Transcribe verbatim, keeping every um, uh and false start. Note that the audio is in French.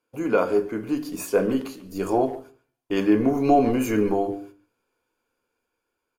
La République islamique d'Iran et les mouvements musulmans.